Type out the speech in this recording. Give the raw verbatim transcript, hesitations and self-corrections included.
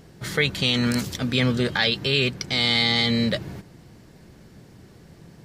freaking B M W i eight, and